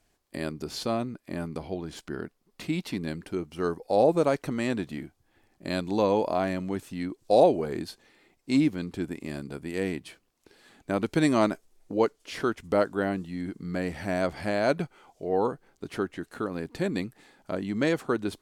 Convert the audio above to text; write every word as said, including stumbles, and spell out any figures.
and the Son, and the Holy Spirit, teaching them to observe all that I commanded you. And lo, I am with you always, even to the end of the age. Now, depending on what church background you may have had, or the church you're currently attending, uh, you may have heard this